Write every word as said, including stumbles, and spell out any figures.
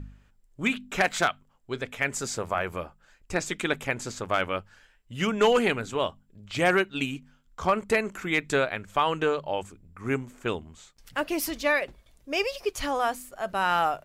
We catch up with a cancer survivor, testicular cancer survivor. You know him as well, Jared Lee, content creator and founder of Grim Films. Okay, so Jared, maybe you could tell us about